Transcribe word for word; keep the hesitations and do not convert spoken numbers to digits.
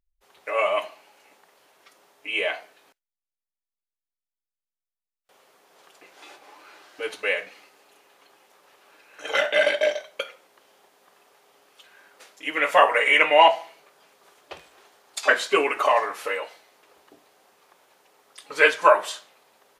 Uh, yeah. That's bad. Even if I would have ate them all, I still would have called it a fail. Because that's gross.